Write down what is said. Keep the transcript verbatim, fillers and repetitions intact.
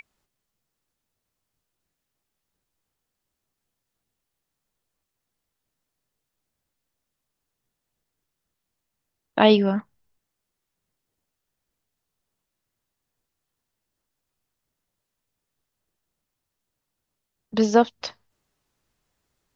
ايوه. بالظبط.